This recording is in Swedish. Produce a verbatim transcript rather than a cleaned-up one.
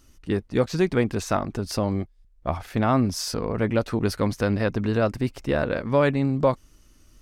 jag också tyckte var intressant eftersom ja, finans och regulatoriska omständigheter blir allt viktigare. Vad är din bak-